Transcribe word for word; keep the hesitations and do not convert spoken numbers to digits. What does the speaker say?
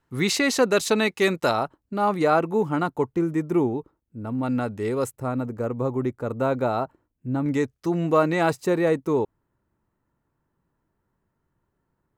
ವಿಶೇಷ ದರ್ಶನಕ್ಕೇಂತ ನಾವ್ ಯಾರ್ಗೂ ಹಣ ಕೊಟ್ಟಿಲ್ದಿದ್ರೂ ನಮ್ಮನ್ನ ದೇವಸ್ಥಾನದ್ ಗರ್ಭಗುಡಿಗ್ ಕರ್ದಾಗ ನಮ್ಗೆ ತುಂಬಾನೇ ಆಶ್ಚರ್ಯ ಆಯ್ತು.